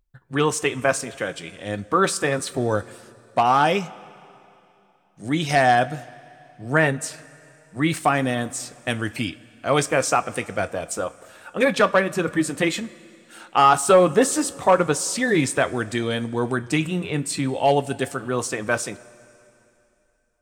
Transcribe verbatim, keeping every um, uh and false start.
real estate investing strategy. And BRRRR stands for buy, rehab, rent, refinance, and repeat. I always got to stop and think about that. So I'm going to jump right into the presentation. Uh, so this is part of a series that we're doing where we're digging into all of the different real estate investing